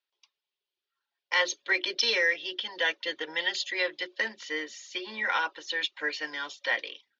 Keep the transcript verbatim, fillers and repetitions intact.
As brigadier, he conducted the Ministry of Defence's Senior Officers Personnel Study.